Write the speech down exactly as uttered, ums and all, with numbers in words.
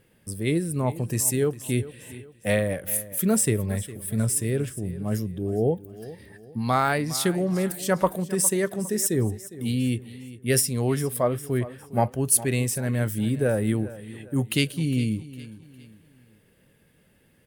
Às vezes não aconteceu porque é financeiro, né? Tipo, financeiro, tipo, não ajudou. Mas chegou um momento que já pra acontecer e aconteceu. E, e assim, hoje eu falo que foi uma puta experiência na minha vida. E o, e o que que...